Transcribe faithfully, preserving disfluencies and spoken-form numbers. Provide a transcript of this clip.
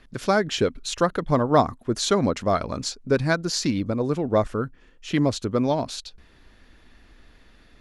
The flagship struck upon a rock with so much violence that had the sea been a little rougher, she must have been lost.